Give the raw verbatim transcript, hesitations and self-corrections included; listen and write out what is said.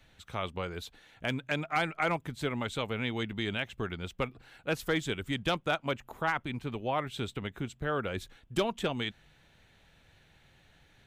caused by this. And and I, I don't consider myself in any way to be an expert in this, but let's face it, if you dump that much crap into the water system at Coutts Paradise, don't tell me